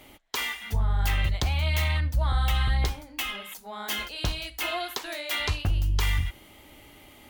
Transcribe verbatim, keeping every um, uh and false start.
One and one plus one equals three.